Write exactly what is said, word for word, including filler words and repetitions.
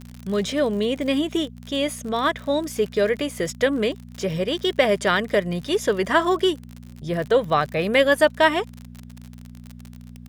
मुझे उम्मीद नहीं थी कि इस स्मार्ट होम सिक्योरिटी सिस्टम में चेहरे की पहचान करने की सुविधा होगी। यह तो वाकई में गज़ब का है।